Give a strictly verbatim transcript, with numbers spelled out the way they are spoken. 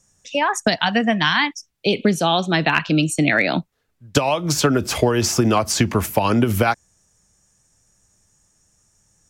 chaos. But other than that, it resolves my vacuuming scenario. Dogs are notoriously not super fond of vacuuming.